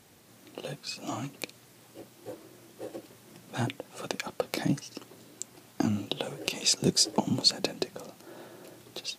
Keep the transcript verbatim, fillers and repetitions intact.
looks like that for the uppercase, and lowercase looks almost identical, just